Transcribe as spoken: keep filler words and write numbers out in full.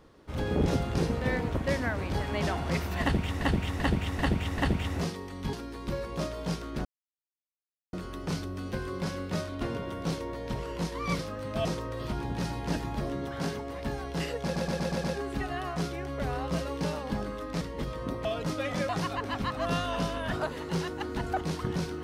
They're, they're Norwegian, they don't wave back.